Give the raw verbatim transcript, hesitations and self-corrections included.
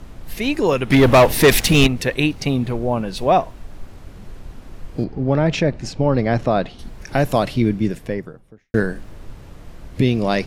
Fiegler to be about fifteen to eighteen to one as well. When I checked this morning, I thought he, I thought he would be the favorite for sure, being like